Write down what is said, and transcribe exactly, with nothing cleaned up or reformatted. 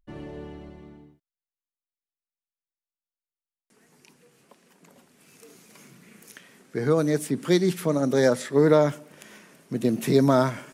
Wir hören jetzt die Predigt von Andreas Schröder mit dem Thema